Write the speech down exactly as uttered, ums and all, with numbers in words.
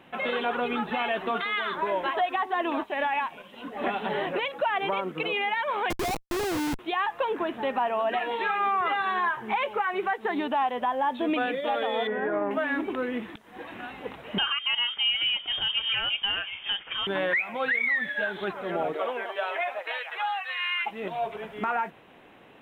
della provinciale è tolto qualcosa. Sei Casaluce, ragazzi, nel quale descrive la moglie Nunzia con queste parole. E qua mi faccio aiutare dall'amministratore. La moglie Nunzia in questo modo. Ma la